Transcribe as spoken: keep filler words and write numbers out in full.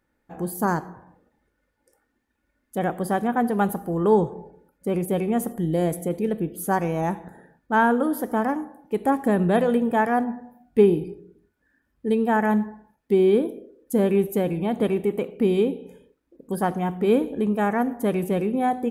pusat. Jarak pusatnya kan cuma sepuluh, jari-jarinya sebelas, jadi lebih besar ya. Lalu sekarang kita gambar lingkaran B. Lingkaran B, jari-jarinya dari titik B, pusatnya B, lingkaran jari-jarinya